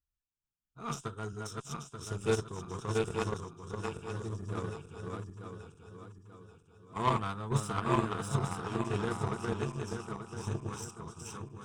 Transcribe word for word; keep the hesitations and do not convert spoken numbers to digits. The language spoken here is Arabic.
اشتغل سافرت واتبسطت بره واتبسطت في حياتي كتير أوي دلوقتي. اه انا انا بص، انا اول ما الصبح قالت لي لازم، قالت لي لازم